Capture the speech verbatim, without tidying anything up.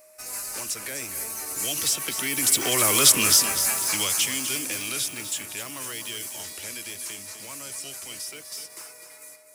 Once again, One Pacific greetings to all our listeners. You are tuned in and listening to Te Ama Radio on Planet F M one oh four point six.